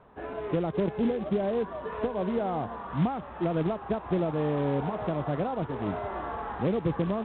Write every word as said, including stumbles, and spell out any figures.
que la corpulencia es todavía más la de Black Cat que la de Máscara Sagrada, Jesús. Bueno, pues como